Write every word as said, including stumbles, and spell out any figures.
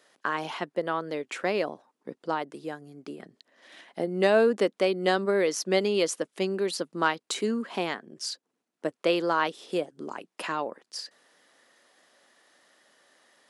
"I have been on their trail," replied the young Indian, "and know that they number as many as the fingers of my two hands, but they lie hid like cowards."